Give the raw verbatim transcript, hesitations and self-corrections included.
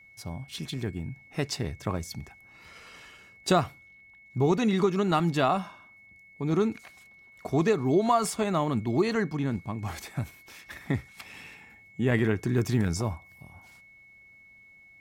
그래서 실질적인 해체에 들어가 있습니다. 자, 뭐든 읽어주는 남자. 오늘은 고대 로마서에 나오는 노예를 부리는 방법에 대한 이야기를 들려드리면서